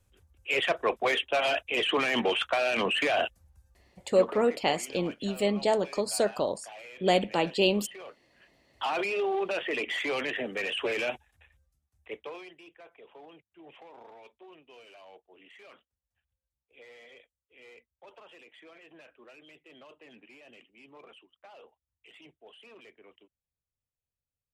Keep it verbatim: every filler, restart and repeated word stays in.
esa propuesta es una emboscada anunciada. To a protest in evangelical circles, led by James. Ha habido unas elecciones en Venezuela que todo indica que fue un triunfo rotundo de la oposición. Eh, eh, otras elecciones naturalmente no tendrían el mismo resultado. Es imposible que no tuvieran.